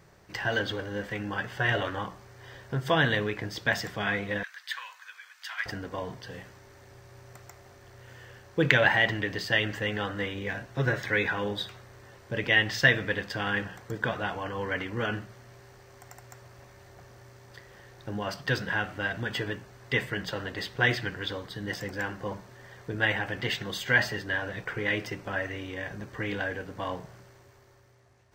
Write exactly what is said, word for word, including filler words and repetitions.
tell us whether the thing might fail or not. And finally we can specify uh, the torque that we would tighten the bolt to. We'd go ahead and do the same thing on the uh, other three holes, but again, to save a bit of time, we've got that one already run. And whilst it doesn't have uh, much of a difference on the displacement results in this example, we may have additional stresses now that are created by the, uh, the preload of the bolt.